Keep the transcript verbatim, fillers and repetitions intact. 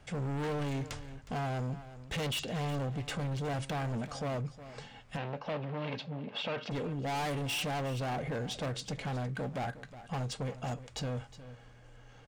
a really um, pinched angle between his left arm and the club. And the club really gets, starts to get wide and shallows out here. It starts to kind of go back on its way up to